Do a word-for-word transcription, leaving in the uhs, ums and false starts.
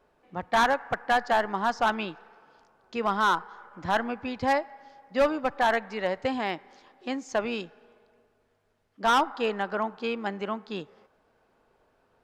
भट्टारक पट्टाचार्य महास्वामी की वहाँ धर्मपीठ है। जो भी भट्टारक जी रहते हैं, इन सभी गांव के नगरों के मंदिरों की